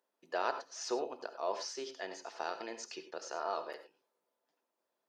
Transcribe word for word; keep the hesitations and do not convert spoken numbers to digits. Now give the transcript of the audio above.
Dart so unter Aufsicht eines erfahrenen Skippers erarbeiten.